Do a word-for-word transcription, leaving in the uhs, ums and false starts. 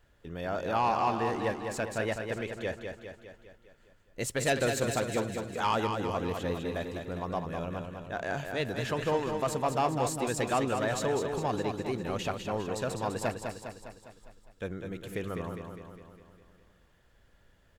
Men jag, jag har aldrig sett så jättemycket. Speciellt som sagt, jag, ja, jag har väl i och för sig lite med Van Damme att göra, men jag, jag vet inte, Jean-Claude, alltså Van Damme och Steven Seagal, jag så, kom aldrig riktigt in och Chuck Norris, jag som aldrig sett det är mycket filmer med honom.